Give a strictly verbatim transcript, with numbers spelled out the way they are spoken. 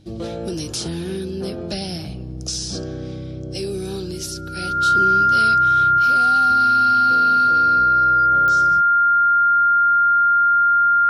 When they turned their backs, they were only scratching their heads.